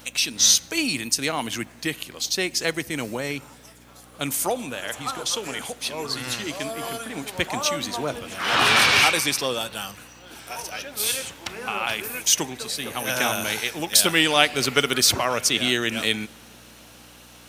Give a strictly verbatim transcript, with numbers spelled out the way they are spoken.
action speed into the arm is ridiculous. Takes everything away. And from there, he's got so many options. He, he, can, he can pretty much pick and choose his weapon. How does he slow that down? I, I struggle to see how he can, mate. It looks yeah. to me like there's a bit of a disparity yeah. here in, yeah. in